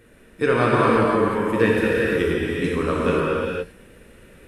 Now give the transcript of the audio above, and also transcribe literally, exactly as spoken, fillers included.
Eravamo in confidenza, Nicola.